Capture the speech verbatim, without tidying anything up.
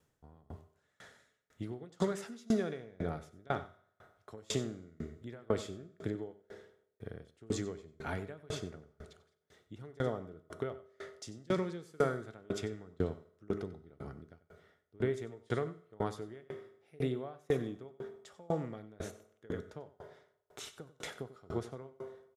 이 곡은 천구백삼십 년에 나왔습니다. 거신, 이라 거신, 그리고 조지 거신, 아이라 거신이라고 하죠. 이 형제가 만들었고요. 진저 로저스라는 사람이 제일 먼저 불렀던 곡이라고 합니다. 노래의 제목처럼 영화 속에 해리와 셀리도 처음 만났을 때부터 티격태격하고 서로